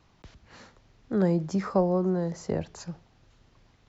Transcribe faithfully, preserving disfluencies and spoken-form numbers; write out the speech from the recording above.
найди холодное сердце